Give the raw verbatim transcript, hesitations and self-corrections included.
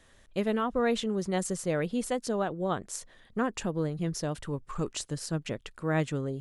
If an operation was necessary, he said so at once, not troubling himself to approach the subject gradually.